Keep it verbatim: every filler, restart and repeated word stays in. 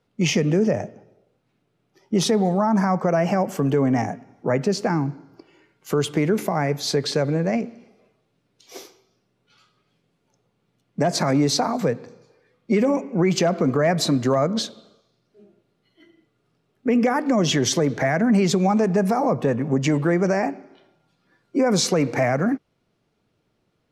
You shouldn't do that. You say, well, Ron, how could I help from doing that? Write this down. First Peter five, six, seven, and eight. That's how you solve it. You don't reach up and grab some drugs. I mean, God knows your sleep pattern. He's the one that developed it. Would you agree with that? You have a sleep pattern.